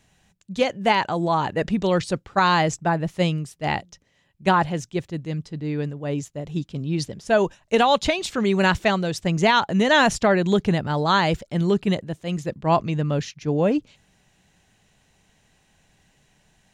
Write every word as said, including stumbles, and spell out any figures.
get that a lot, that people are surprised by the things that God has gifted them to do and the ways that he can use them. So it all changed for me when I found those things out. And then I started looking at my life and looking at the things that brought me the most joy.